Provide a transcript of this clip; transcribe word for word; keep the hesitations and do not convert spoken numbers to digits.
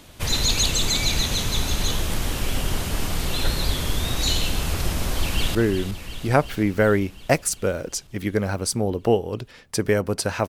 Room, you have to be very expert if you're going to have a smaller board to be able to have